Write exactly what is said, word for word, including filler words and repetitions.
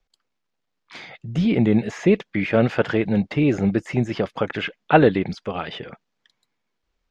Die in den Seth-Büchern vertretenen Thesen beziehen sich auf praktisch alle Lebensbereiche.